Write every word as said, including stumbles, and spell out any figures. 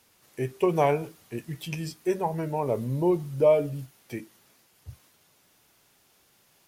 Est tonal et utilise énormément la modalité.